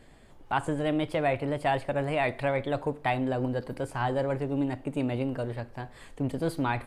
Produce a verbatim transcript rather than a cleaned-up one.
पाच हजार M एचच्या बॅटरीला charge करायला हे अठरा वॅटला खूप टाईम लागून जातो, तर सहा हजारवरती तुम्ही नक्कीच इमॅजिन करू शकता तुमचा जो स्मार्ट